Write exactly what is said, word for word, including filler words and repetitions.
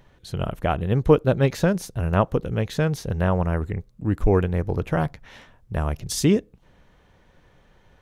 So now I've got an input that makes sense and an output that makes sense. And now when I can record enable the track, now I can see it.